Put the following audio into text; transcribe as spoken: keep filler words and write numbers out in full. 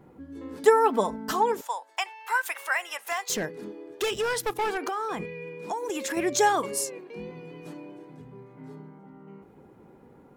Durable, colorful, and perfect for any adventure. Get yours before they're gone. Only at Trader Joe's.